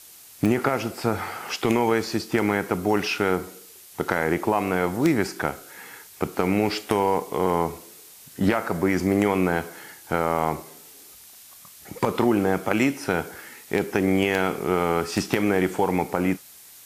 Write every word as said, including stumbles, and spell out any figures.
Мне кажется, что новая система — это больше такая рекламная вывеска, потому что э, якобы измененная э, патрульная полиция — это не э, системная реформа полиции.